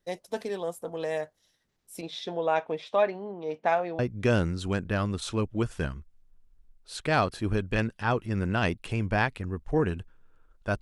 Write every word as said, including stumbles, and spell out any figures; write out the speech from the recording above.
É tudo aquele lance da mulher se estimular com historinha e tal. E... Light guns went down the slope with them. Scouts who had been out in the night came back and reported